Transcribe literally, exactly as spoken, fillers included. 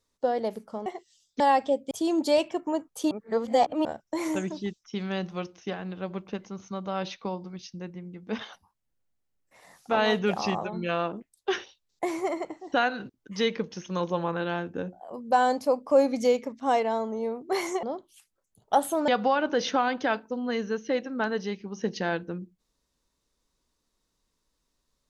Böyle bir konu. Merak ettim. Team Jacob mı? Team Rivde mi? Tabii ki Team Edward, yani Robert Pattinson'a da aşık olduğum için dediğim gibi. Ben Ama Edward'çıydım ya. Sen Jacob'çısın o zaman herhalde. Ben çok koyu bir Jacob hayranıyım. Aslında Ya bu arada şu anki aklımla izleseydim ben de Jacob'u seçerdim.